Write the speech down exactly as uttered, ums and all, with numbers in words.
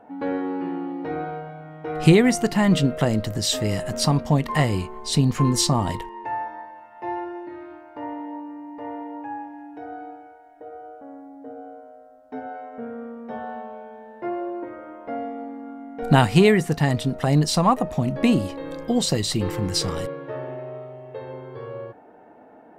Here is the tangent plane to the sphere at some point A, seen from the side. Now here is the tangent plane at some other point B, also seen from the side.